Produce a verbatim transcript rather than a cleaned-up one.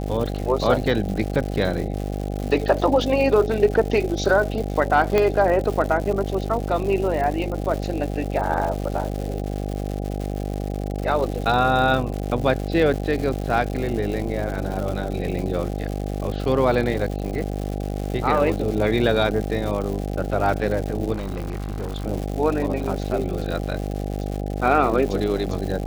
और और क्या दिक्कत क्या आ रही है? दिक्कत तो कुछ नहीं, दो तीन दिक्कत थी। दूसरा कि पटाखे का है तो पटाखे मैं सोच रहा हूँ कम ही लो यार, ये मेरे को अच्छे लगते। क्या पटाखे क्या बोलते हैं? अब बच्चे बच्चे के उत्साह के लिए ले लेंगे यार, अनार वनार ले लेंगे और क्या, और शोर वाले नहीं रखेंगे ठीक है। वो जो लड़ी लगा देते हैं और तरतराते रहते हैं वो नहीं लेंगे ठीक है, उसमें वो नहीं लेंगे, हादसा भी हो जाता है। हाँ वही, थोड़ी थोड़ी भग जाती